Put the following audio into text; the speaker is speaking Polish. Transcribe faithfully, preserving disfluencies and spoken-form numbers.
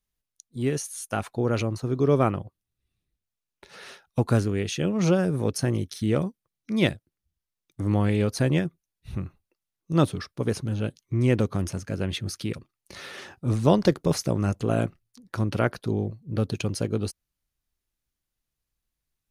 jest stawką rażąco wygórowaną. Okazuje się, że w ocenie KIO nie. W mojej ocenie, hm, no cóż, powiedzmy, że nie do końca zgadzam się z KIO. Wątek powstał na tle kontraktu dotyczącego